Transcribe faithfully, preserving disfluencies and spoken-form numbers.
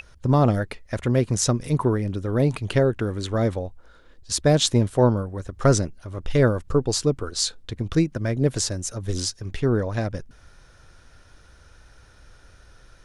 The monarch, after making some inquiry into the rank and character of his rival, dispatched the informer with a present of a pair of purple slippers to complete the magnificence of his imperial habit.